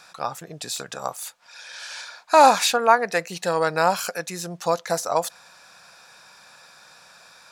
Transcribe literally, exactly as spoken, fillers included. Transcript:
Grafen in Düsseldorf. Ach, schon lange denke ich darüber nach, diesen Podcast aufzunehmen.